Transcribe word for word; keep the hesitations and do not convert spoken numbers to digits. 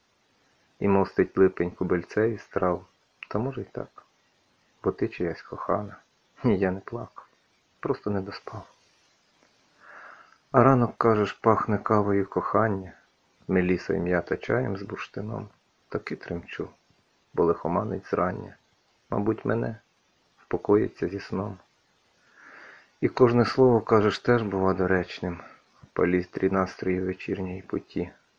І мостить липень кубельце із трав. Та може й так. Бо ти чиясь кохана. Ні, я не плакав. Просто не доспав. А ранок, кажеш, пахне кавою кохання, меліса й м'ята чаєм з бурштином. Таки тремчу, бо лихоманить зрання. Мабуть, мене впокоїться зі сном. І кожне слово, кажеш, теж бува доречним в палістрі настрою вечірньої путі.